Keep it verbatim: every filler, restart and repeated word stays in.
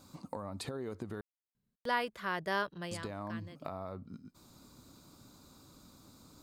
or Ontario at the very down. Uh,